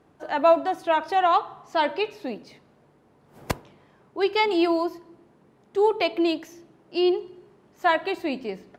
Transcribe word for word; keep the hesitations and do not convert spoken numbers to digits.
about the structure of circuit switch. We can use two techniques in circuit switches.